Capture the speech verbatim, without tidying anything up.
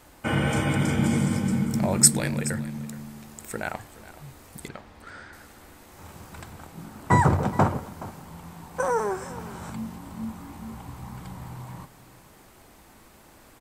I'll explain later. For now, you know.